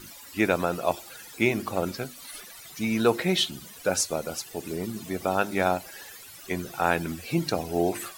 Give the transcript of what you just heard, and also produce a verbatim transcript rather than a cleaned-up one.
jedermann auch gehen konnte. Die Location, das war das Problem. Wir waren ja in einem Hinterhof